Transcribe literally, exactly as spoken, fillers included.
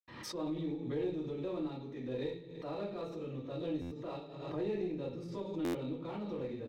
ಸ್ವಾಮಿಯು ಬೆಳೆದು ದೊಡ್ಡವನಾಗುತ್ತಿದ್ದರೆ ತಾರಕಾಸುರನ್ನು ತಲ್ಲಣಿಸುತ್ತಾ ಭಯದಿಂದ ದುಸ್ವಪ್ನಗಳನ್ನು ಕಾಣತೊಡಗಿದ.